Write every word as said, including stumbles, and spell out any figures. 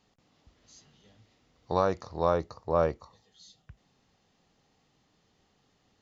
лайк лайк лайк